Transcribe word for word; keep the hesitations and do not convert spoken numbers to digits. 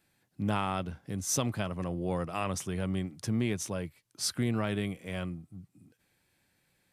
nod in some kind of an award, honestly. I mean, to me, it's like screenwriting and